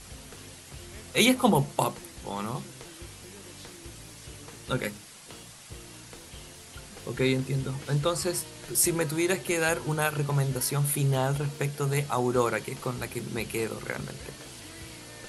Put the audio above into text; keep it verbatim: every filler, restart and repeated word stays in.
Ella es como pop, ¿o no? Ok. Ok, entiendo. Entonces, si me tuvieras que dar una recomendación final respecto de Aurora, que es con la que me quedo realmente.